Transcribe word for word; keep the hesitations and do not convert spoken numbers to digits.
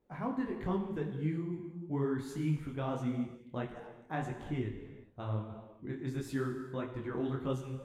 How did it come that you were seeing Fugazi like as a kid? Um, is this your like? Did your older cousin